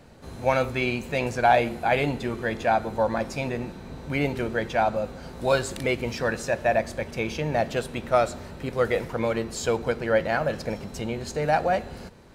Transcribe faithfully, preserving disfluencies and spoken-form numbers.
One of the things that I, I didn't do a great job of, or my team didn't, we didn't do a great job of, was making sure to set that expectation that just because people are getting promoted so quickly right now that it's going to continue to stay that way.